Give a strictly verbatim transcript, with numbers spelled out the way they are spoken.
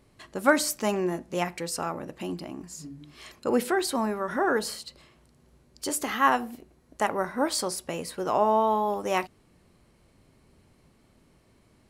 The first thing that the actors saw were the paintings. Mm-hmm. But we first, when we rehearsed, just to have that rehearsal space with all the actors,